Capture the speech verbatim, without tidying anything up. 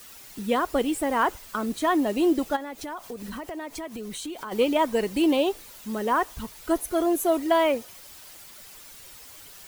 या परिसरात आमच्या नवीन दुकानाच्या उद्घाटनाच्या दिवशी आलेल्या गर्दीने मला थक्कच करून सोडलंय.